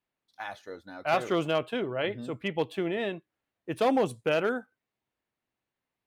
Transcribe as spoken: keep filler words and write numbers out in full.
Astros now too. Astros now too, right? Mm-hmm. So people tune in. It's almost better